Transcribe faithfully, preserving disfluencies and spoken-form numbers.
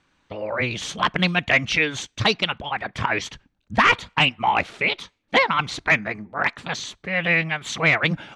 Dory slapping him at dentures, taking a bite of toast. That ain't my fit. Then I'm spending breakfast spitting and swearing